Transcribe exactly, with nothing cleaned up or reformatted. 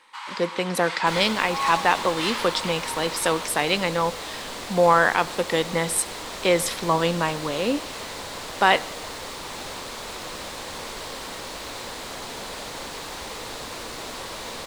good things are coming. I have that belief, which makes life so exciting. I know more of the goodness is flowing my way, but